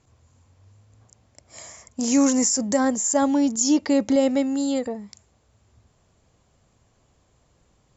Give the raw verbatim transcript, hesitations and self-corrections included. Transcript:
южный судан самое дикое племя мира